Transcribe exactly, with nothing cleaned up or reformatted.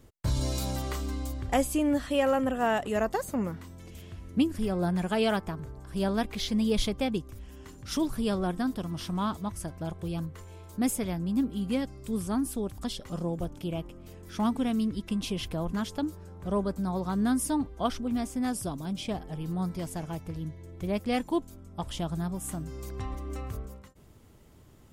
Ә син хыялланырга яратасыңмы? Мин хыялланырга яратам. Хыяллар кешене яшәтә бит. Шул хыяллардан тормышыма максатлар куям. Мәсәлән, минем өйгә тузан суырткыч робот кирәк. Шуңа күрә мин икенче эшкә урнаштым. Роботны алганнан соң аш бүлмәсенә заманча ремонт ясарга телим. Теләкләр күп, акча гына булсын.